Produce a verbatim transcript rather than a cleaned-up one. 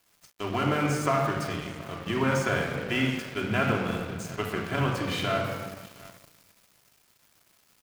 The women's soccer team of U S A beat the Netherlands with a penalty shot